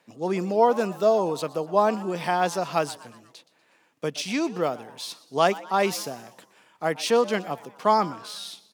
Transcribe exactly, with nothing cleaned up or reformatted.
will be more than those of the one who has a husband. But you, brothers, like Isaac, are children of the promise.